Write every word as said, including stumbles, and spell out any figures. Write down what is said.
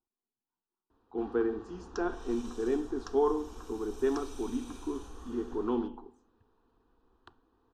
Conferencista en diferentes foros sobre temas políticos y económicos.